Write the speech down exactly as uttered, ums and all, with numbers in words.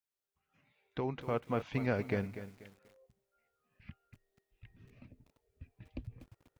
Don't hurt my finger again.